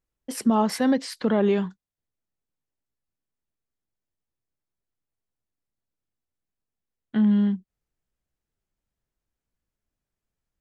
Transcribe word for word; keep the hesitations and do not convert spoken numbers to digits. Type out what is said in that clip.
اسم عاصمة استراليا. امم